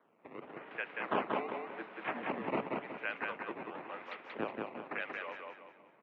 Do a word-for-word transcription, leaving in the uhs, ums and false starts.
That, that's the goal. It's the true. It's that, that, that, that, that, that, that, that, that,